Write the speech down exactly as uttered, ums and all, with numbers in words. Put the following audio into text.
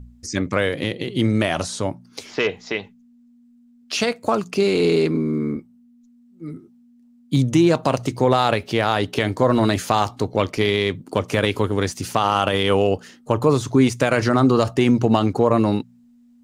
sempre eh, immerso. Sì, sì. C'è qualche mh, idea particolare che hai, che ancora non hai fatto, qualche, qualche record che vorresti fare o qualcosa su cui stai ragionando da tempo ma ancora non,